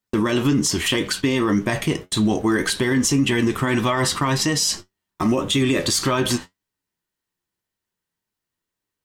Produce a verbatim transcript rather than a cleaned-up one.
the relevance of Shakespeare and Beckett to what we're experiencing during the coronavirus crisis and what Juliet describes as